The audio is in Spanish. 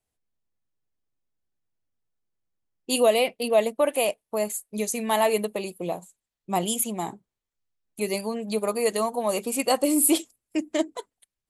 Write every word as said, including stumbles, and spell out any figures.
Igual es, igual es porque, pues, yo soy mala viendo películas. Malísima. Yo tengo un, yo creo que yo tengo como déficit de atención.